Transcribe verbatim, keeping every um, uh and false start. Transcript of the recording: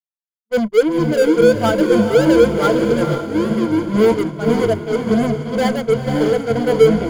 இதன் வெளியிலிருந்து பாடுகள் வேலையை பாடுகிறது. மேலும் பணியிடத்தை இன்னும் சீராக வைத்துக் கொள்ள தொடங்க வேண்டும்.